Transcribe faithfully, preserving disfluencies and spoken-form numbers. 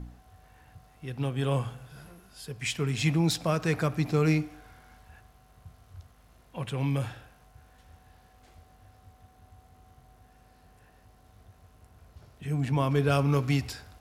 Jedno bylo z epištoly Židům z páté kapitoly o tom, že už máme dávno být